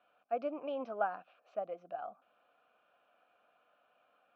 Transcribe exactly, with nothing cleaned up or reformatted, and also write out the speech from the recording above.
"I didn't mean to laugh," said Isabel.